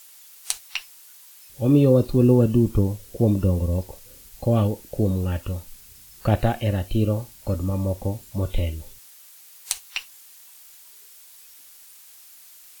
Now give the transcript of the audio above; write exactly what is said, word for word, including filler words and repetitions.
Omiyowa thuolo waduto kuom dongruok koa kuom ng'ato kata e ratiro kod mamoko motelo.